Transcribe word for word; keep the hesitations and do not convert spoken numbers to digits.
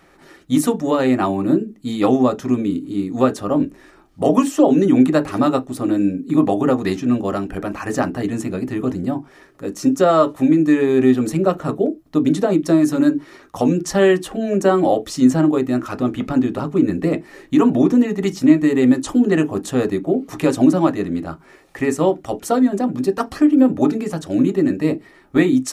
이솝 우화에 나오는 이 여우와 두루미 이 우화처럼 먹을 수 없는 용기다 담아갖고서는 이걸 먹으라고 내주는 거랑 별반 다르지 않다 이런 생각이 들거든요. 그러니까 진짜 국민들을 좀 생각하고 또 민주당 입장에서는 검찰총장 없이 인사하는 거에 대한 과도한 비판들도 하고 있는데 이런 모든 일들이 진행되려면 청문회를 거쳐야 되고 국회가 정상화돼야 됩니다. 그래서 법사위원장 문제 딱 풀리면 모든 게 다 정리되는데 왜